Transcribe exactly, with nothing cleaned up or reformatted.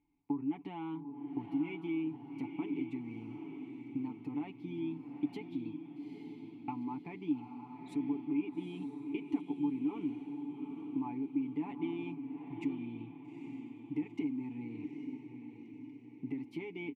ɓurnata ujunere capanɗe jowi naftoraki iccaki, amma kadi so goɗɗo yiɗi itta ko ɓuri non ma yoɓi daɗe jowi nder temerre nder ceede